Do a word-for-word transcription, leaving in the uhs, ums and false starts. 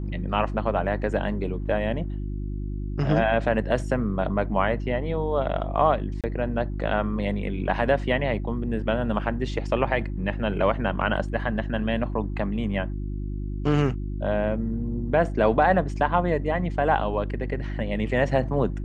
يعني نعرف ناخد عليها كذا انجل وبتاع يعني. آه فنتقسم مجموعات يعني. واه الفكره انك يعني الهدف يعني هيكون بالنسبه لنا ان ما حدش يحصل له حاجه، ان احنا لو احنا معانا اسلحه ان احنا ما نخرج كاملين يعني. بس لو بقى انا بسلاح ابيض يعني فلا، هو كده كده يعني في ناس هتموت